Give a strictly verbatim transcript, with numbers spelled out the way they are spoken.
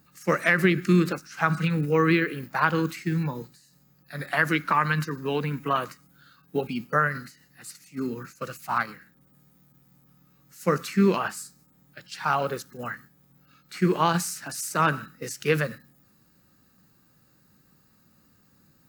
For every boot of trampling warrior in battle tumult, and every garment rolled in blood will be burned as fuel for the fire. For to us a child is born, to us a son is given,